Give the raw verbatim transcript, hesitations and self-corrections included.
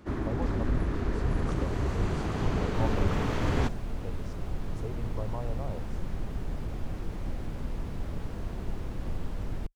Saving by Maya Niles.